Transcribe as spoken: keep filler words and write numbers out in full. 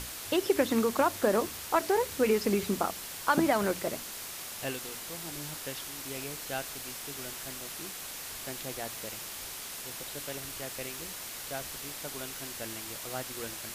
एक ही प्रश्न को क्रॉप करो और तुरंत वीडियो सोल्यूशन पाओ। अभी डाउनलोड करें। हेलो दोस्तों, हमें यहाँ प्रश्न दिया गया है चार सौ बीस के गुणनखंडों की संख्या ज्ञात करें। तो सबसे पहले हम क्या करेंगे, चार सौ बीस का गुणनखंड कर लेंगे, अभाज्य गुणनखंड।